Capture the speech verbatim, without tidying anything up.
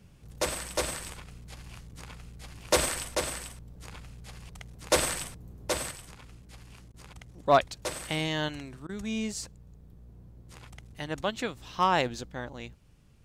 Right, and rubies, and a bunch of hives, apparently.